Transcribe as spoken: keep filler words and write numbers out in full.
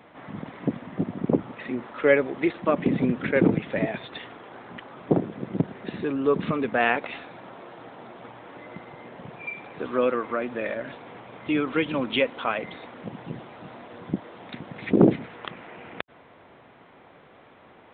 It's incredible. This puppy is incredibly fast. Just a look from the back. The rotor right there. The original jet pipes.